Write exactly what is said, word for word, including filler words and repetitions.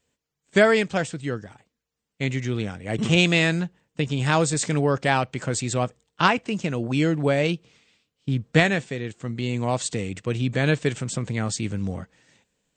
Very impressed with your guy, Andrew Giuliani. I came in thinking, how is this going to work out? Because he's off. I think in a weird way, he benefited from being off stage, but he benefited from something else even more.